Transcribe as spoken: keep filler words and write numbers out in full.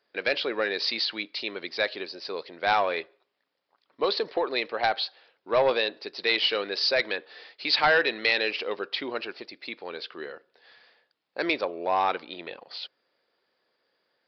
and eventually running a C-suite team of executives in Silicon Valley. Most importantly, and perhaps relevant to today's show in this segment, he's hired and managed over two hundred fifty people in his career. That means a lot of emails.